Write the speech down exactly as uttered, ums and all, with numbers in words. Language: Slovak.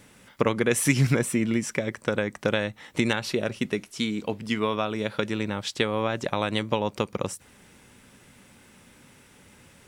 progresívne sídliská, ktoré, ktoré tí naši architekti obdivovali a chodili navštevovať, ale nebolo to proste